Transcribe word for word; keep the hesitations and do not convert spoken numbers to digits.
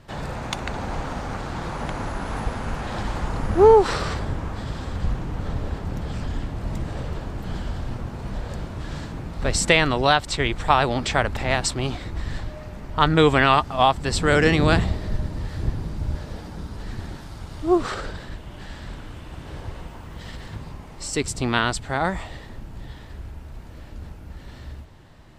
Whew. If I stay on the left here, you probably won't try to pass me. I'm moving off this road anyway. Whew. sixteen miles per hour.